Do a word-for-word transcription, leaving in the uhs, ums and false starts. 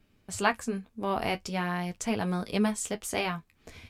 slagsen, hvor at jeg taler med Emma Slepsager.